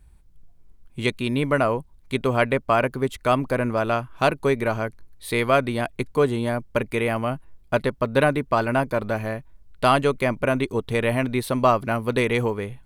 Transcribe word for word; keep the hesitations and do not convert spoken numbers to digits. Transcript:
ਯਕੀਨੀ ਬਣਾਓ ਕਿ ਤੁਹਾਡੇ ਪਾਰਕ ਵਿੱਚ ਕੰਮ ਕਰਨ ਵਾਲਾ ਹਰ ਕੋਈ ਗ੍ਰਾਹਕ ਸੇਵਾ ਦੀਆਂ ਇੱਕੋ ਜਿਹੀਆਂ ਪ੍ਰਕਿਰਿਆਵਾਂ ਅਤੇ ਪੱਧਰਾਂ ਦੀ ਪਾਲਣਾ ਕਰਦਾ ਹੈ ਤਾਂ ਜੋ ਕੈਂਪਰਾਂ ਦੀ ਉੱਥੇ ਰਹਿਣ ਦੀ ਸੰਭਾਵਨਾ ਵਧੇਰੇ ਹੋਵੇ।